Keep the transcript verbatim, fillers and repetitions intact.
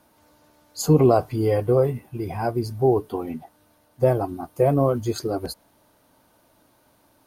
Sur la piedoj li havis botojn, de la mateno ĝis la vespero.